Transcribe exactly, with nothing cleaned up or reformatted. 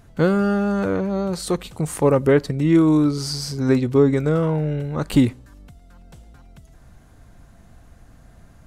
Ah, só que com fórum aberto, news, Ladybug não, aqui.